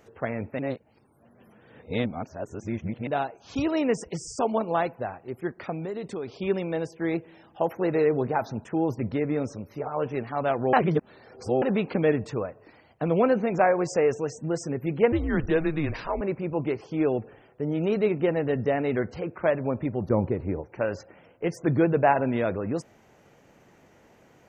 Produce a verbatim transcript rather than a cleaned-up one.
praying thing. And uh, healing is, is someone like that. If you're committed to a healing ministry, hopefully they will have some tools to give you and some theology and how that rolls. So to be committed to it. And the, one of the things I always say is, listen, if you get into your identity and how many people get healed, then you need to get an identity or take credit when people don't get healed. Because it's the good, the bad, and the ugly. You'll